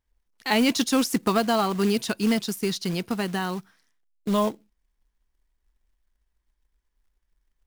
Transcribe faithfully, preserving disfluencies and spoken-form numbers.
Aj niečo, čo už si povedal, alebo niečo iné, čo si ešte nepovedal? No,